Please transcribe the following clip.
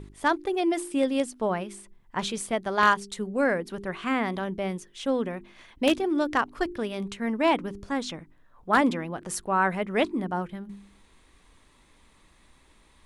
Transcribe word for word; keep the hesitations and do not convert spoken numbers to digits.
Something in Miss Celia's voice, as she said the last two words with her hand on Ben's shoulder, made him look up quickly and turn red with pleasure, wondering what the squire had written about him.